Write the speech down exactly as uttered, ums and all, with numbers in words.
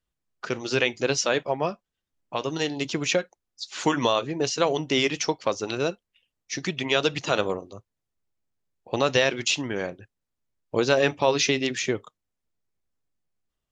Kırmızı renklere sahip ama adamın elindeki bıçak full mavi. Mesela onun değeri çok fazla. Neden? Çünkü dünyada bir tane var ondan. Ona değer biçilmiyor yani. O yüzden en pahalı şey diye bir şey yok.